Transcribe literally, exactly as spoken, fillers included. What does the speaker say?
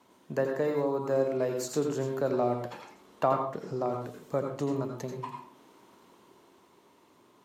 That guy over there likes to drink a lot, talk a lot, but do nothing.